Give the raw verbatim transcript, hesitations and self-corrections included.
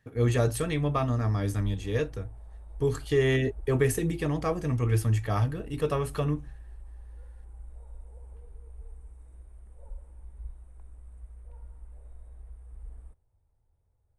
Eu já adicionei uma banana a mais na minha dieta, porque eu percebi que eu não estava tendo progressão de carga e que eu estava ficando.